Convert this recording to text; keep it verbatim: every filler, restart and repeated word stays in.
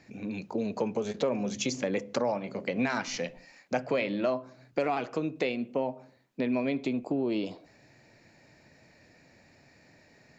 un compositore, un musicista elettronico che nasce da quello, però al contempo nel momento in cui